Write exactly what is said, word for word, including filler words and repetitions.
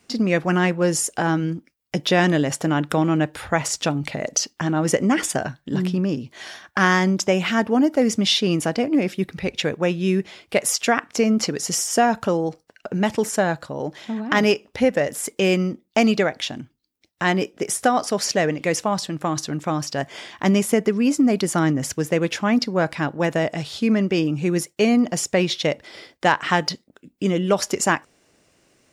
me of when I was um, a journalist and I'd gone on a press junket and I was at NASA, lucky mm. me. And they had one of those machines, I don't know if you can picture it, where you get strapped into, it's a circle, a metal circle, oh, wow. and it pivots in any direction. And it, it starts off slow and it goes faster and faster and faster. And they said the reason they designed this was they were trying to work out whether a human being who was in a spaceship that had, you know, lost its act